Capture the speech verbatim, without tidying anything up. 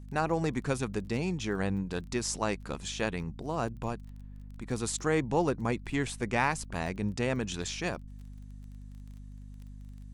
not only because of the danger and a dislike of shedding blood, but because a stray bullet might pierce the gas bag and damage the ship.